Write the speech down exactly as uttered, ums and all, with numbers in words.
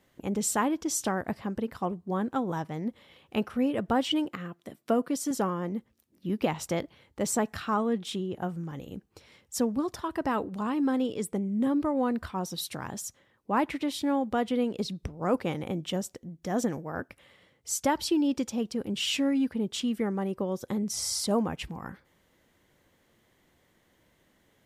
and decided to start a company called one eleven and create a budgeting app that focuses on, you guessed it, the psychology of money. So we'll talk about why money is the number one cause of stress, why traditional budgeting is broken and just doesn't work, steps you need to take to ensure you can achieve your money goals, and so much more.